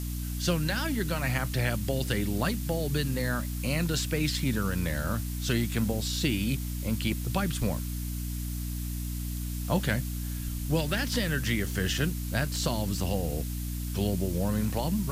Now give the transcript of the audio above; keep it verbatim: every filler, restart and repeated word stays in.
So now you're going to have to have both a light bulb in there and a space heater in there so you can both see and keep the pipes warm. Okay, well, that's energy efficient. That solves the whole global warming problem.